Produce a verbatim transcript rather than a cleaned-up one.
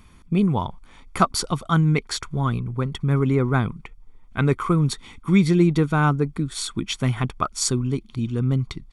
Meanwhile, cups of unmixed wine went merrily around, and the crones greedily devoured the goose which they had but so lately lamented.